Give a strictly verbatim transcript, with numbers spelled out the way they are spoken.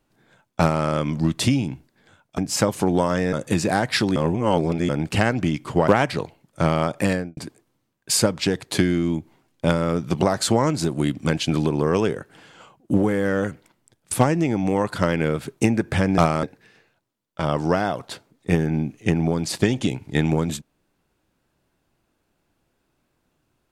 um, routine. And self-reliance is actually, and can be quite fragile uh, and subject to uh, the black swans that we mentioned a little earlier, where finding a more kind of independent uh, uh, route in in one's thinking, in one's